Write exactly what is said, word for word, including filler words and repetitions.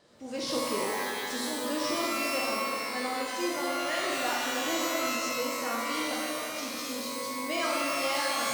pouvait choquer. Ce sont deux choses différentes. Alors le film en lui-même, il a une raison d'exister. C'est un film qui, qui, qui met en lumière